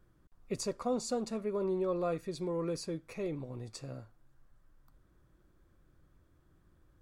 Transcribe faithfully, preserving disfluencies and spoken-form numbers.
It's a constant everyone in your life is more or less okay monitor.